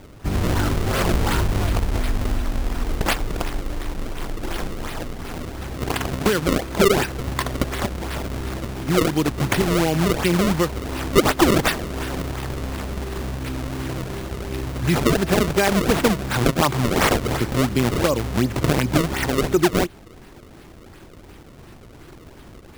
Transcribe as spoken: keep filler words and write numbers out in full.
You're able to continue on looking over. These seven times guidance system, how to compromise. If we're being subtle, move the plan B, select the point.